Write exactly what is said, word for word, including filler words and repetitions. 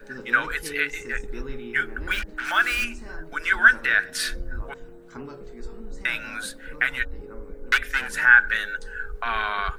You know, it's it, it, you, we money when you were in debt, things and you make things happen. Uh,